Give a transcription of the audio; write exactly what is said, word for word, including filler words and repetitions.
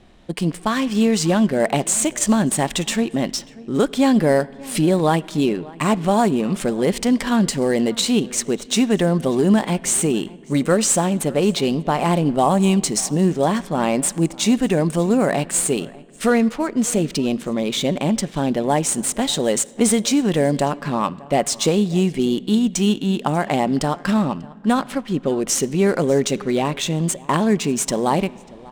Looking five years younger at six months after treatment. Look younger, feel like you. Add volume for lift and contour in the cheeks with Juvederm Voluma X C. Reverse signs of aging by adding volume to smooth laugh lines with Juvederm Volure X C. For important safety information and to find a licensed specialist, visit Juvederm dot com. That's J U V E D E R M dot com. Not for people with severe allergic reactions, allergies to light